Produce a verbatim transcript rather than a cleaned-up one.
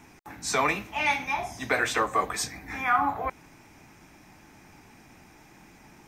Sony, and this. You better start focusing. No.